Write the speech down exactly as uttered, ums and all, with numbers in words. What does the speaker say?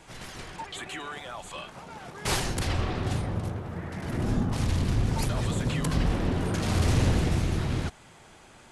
Securing Alpha. Alpha secure.